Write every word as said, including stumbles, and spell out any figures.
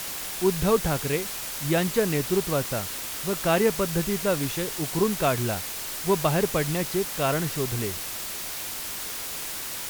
उद्धव ठाकरे यांच्या नेतृत्वाचा व कार्यपद्धतीचा विषय उकरून काढला व बाहेर पडण्याचे कारण शोधले.